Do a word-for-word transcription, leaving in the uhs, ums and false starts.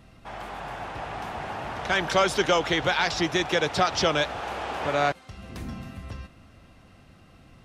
Came close, the goalkeeper actually did get a touch on it, but uh